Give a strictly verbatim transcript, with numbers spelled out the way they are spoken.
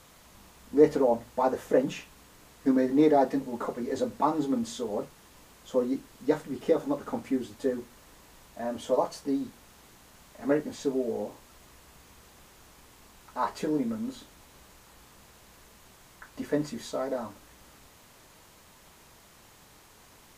later on by the French, who made a near identical copy as a bandsman's sword. So you, you have to be careful not to confuse the two. Um, so that's the American Civil War artilleryman's defensive sidearm.